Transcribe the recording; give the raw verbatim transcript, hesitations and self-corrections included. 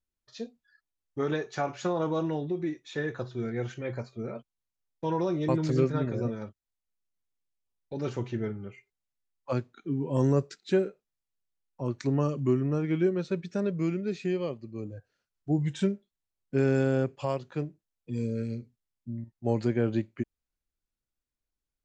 için böyle çarpışan arabaların olduğu bir şeye katılıyor, yarışmaya katılıyorlar. Sonra oradan yeni limuzin falan Hatırladım ya. kazanıyor. O da çok iyi bölümdür. Bak anlattıkça aklıma bölümler geliyor. Mesela bir tane bölümde şey vardı böyle. Bu bütün eee, parkın eee Mordecai Rigby